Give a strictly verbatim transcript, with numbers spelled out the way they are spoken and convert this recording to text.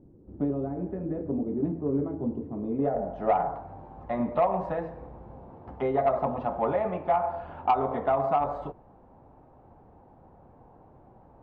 pero da a entender como que tienes problemas con tu familia drag. Entonces, ella causa mucha polémica, a lo que causa...